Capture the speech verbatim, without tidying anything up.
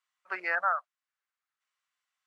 तो ये है ना